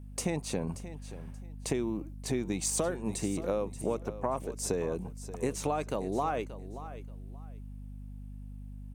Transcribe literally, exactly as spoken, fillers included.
tension to to the certainty of what the prophet said. It's like a light